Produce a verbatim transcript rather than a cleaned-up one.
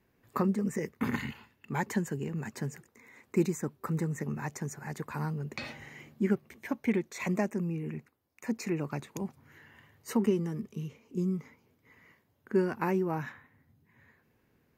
검정색 마천석이에요. 마천석. 대리석 검정색 마천석 아주 강한 건데 이거 표피를 잔다듬이를 터치를 넣어가지고 속에 있는 이 인 그 아이와